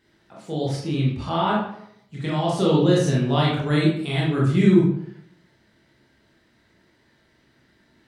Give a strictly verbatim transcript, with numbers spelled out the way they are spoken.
Full Steam Pod. You can also listen, like, rate, and review